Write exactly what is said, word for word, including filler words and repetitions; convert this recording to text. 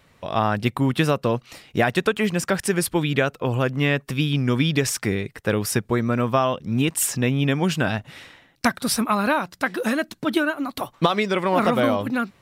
A děkuju ti za to. Já tě totiž dneska chci vyspovídat ohledně tvý nový desky, kterou si pojmenoval Nic není nemožné. Tak to jsem ale rád. Tak hned pojď na, na to. Mám jít rovnou na tebe, jo? Na...